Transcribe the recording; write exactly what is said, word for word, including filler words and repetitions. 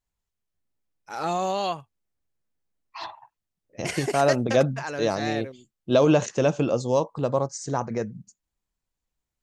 اه. يا اخي فعلا بجد انا مش يعني، عارف. لولا اختلاف الاذواق لبارت السلع بجد.